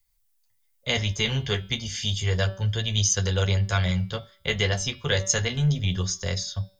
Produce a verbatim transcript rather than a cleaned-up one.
È ritenuto il più difficile dal punto di vista dell'orientamento e della sicurezza dell'individuo stesso.